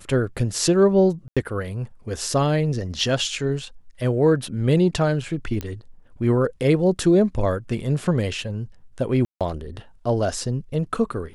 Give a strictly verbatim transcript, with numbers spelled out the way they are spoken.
After considerable dickering with signs and gestures and words many times repeated, we were able to impart the information that we wanted, a lesson in cookery.